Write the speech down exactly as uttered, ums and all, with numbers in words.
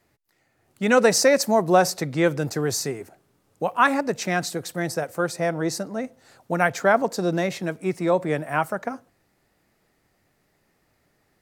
You know, they say it's more blessed to give than to receive. Well, I had the chance to experience that firsthand recently when I traveled to the nation of Ethiopia in Africa.